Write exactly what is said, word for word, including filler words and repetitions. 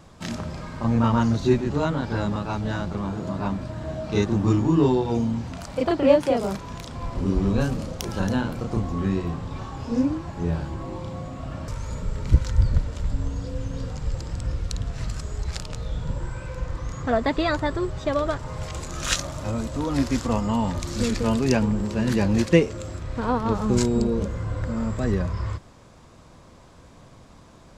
Pengimaman masjid itu kan ada makamnya, termasuk makam Kiai Tunggul Wulung. Itu beliau siapa? Tunggul Wulung kan misalnya Ketunggule. Hmm. Ya. Kalau tadi yang satu siapa Pak? Kalau itu Niti Prono. Niti Prono itu yang misalnya yang nitik. Oh, oh, oh. Itu apa ya?